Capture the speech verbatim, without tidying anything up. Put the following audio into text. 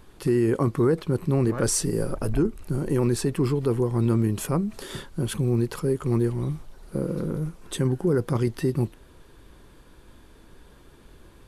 était un poète, maintenant on est ouais. passé à, à deux, hein, et on essaye toujours d'avoir un homme et une femme, parce qu'on est très, comment dire, euh, on tient beaucoup à la parité. Donc,